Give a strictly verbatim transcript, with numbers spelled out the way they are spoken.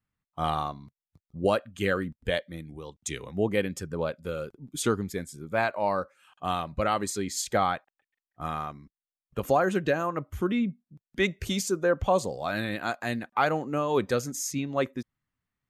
um, what Gary Bettman will do. And we'll get into the, what the circumstances of that are. Um, but obviously, Scott, um, the Flyers are down a pretty big piece of their puzzle. And, and I don't know. It doesn't seem like the